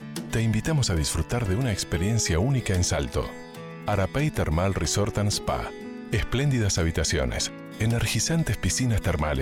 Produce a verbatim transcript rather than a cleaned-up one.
Te invitamos a disfrutar de una experiencia única en Salto. Arapey Termal Resort and Spa. Espléndidas habitaciones, energizantes piscinas termales.